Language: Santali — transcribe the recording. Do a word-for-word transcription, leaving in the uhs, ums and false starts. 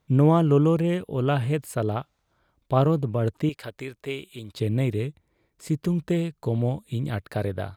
ᱱᱚᱶᱟ ᱞᱚᱞᱚᱨᱮ ᱚᱞᱟᱦᱮᱫ ᱥᱟᱞᱟᱜ ᱯᱟᱨᱚᱫ ᱵᱟᱹᱲᱛᱤ ᱠᱷᱟᱹᱛᱤᱨᱛᱮ ᱤᱧ ᱪᱮᱱᱱᱟᱭ ᱨᱮ ᱥᱤᱛᱩᱝᱛᱮ ᱠᱚᱢᱚᱜ ᱤᱧ ᱟᱴᱠᱟᱨ ᱮᱫᱟ ᱾